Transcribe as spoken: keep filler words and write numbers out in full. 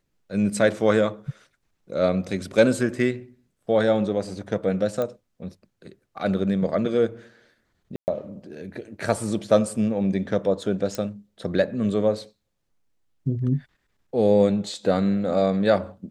eine Zeit vorher. Ähm, trinkst Brennnesseltee vorher und sowas, dass der Körper entwässert. Und andere nehmen auch andere äh, krasse Substanzen, um den Körper zu entwässern. Tabletten und sowas. Mhm. Und dann, ähm, ja,